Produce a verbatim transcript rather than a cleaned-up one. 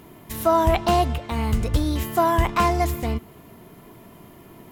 For egg and E for elephant.